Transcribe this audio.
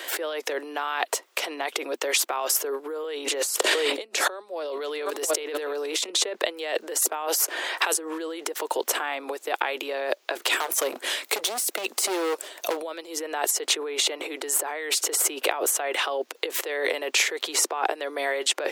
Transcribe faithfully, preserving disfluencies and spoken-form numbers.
feel like they're not connecting with their spouse. They're really just really in turmoil really over the state of their relationship, and yet the spouse has a really difficult time with the idea of counseling. Could you speak to a woman who's in that situation who desires to seek outside help if they're in a tricky spot in their marriage, but